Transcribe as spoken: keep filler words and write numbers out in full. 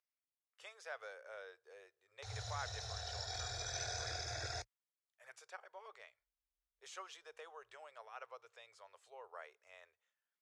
Kings have a, a, a negative five differential in terms of defense, and it's a tie ball game. It shows you that they were doing a lot of other things on the floor right, and